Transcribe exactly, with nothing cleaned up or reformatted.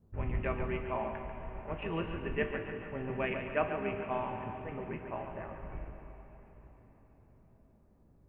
when you're double recall. I want you to listen to the difference between the way a double recall and single recall sounds.